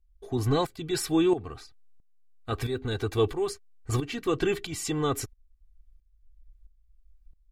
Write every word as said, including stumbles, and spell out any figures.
узнал в тебе свой образ? Ответ на этот вопрос звучит в отрывке из семнадцатого.